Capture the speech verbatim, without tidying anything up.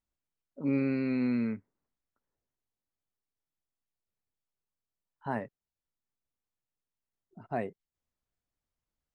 うーん。はい。はい。